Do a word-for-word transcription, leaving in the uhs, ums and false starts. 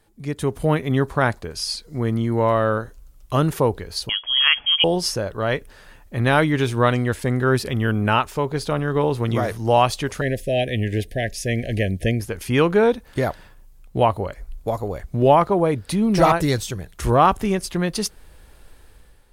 get to a point in your practice when you are unfocused, goals set, right? And now you're just running your fingers and you're not focused on your goals, when you've right. lost your train of thought and you're just practicing, again, things that feel good, yeah. walk away. Walk away. Walk away. Do not... Drop the instrument. Drop the instrument. Just